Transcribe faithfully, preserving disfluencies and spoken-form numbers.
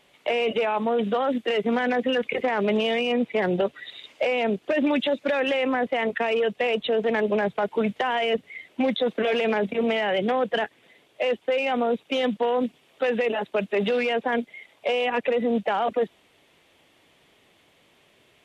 Eh, llevamos dos, tres semanas en las que se han venido evidenciando eh, pues muchos problemas, se han caído techos en algunas facultades, muchos problemas de humedad en otra. Este, digamos, tiempo pues de las fuertes lluvias han eh, acrecentado pues